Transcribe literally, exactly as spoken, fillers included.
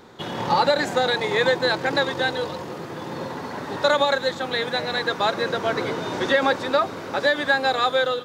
ఆదరిస్తారని ఏదైతే అఖండ విజయాన్ని ఉత్తర భారతదేశంలో ఏ విధంగానైతే భారతీయ జనతా పార్టీకి విజయం వచ్చిందో అదేవిధంగా రాబోయే రోజులు